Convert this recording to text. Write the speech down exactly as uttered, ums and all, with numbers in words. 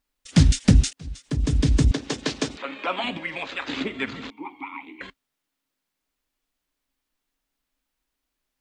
Je me demande où ils vont chercher des pouvoirs pareils.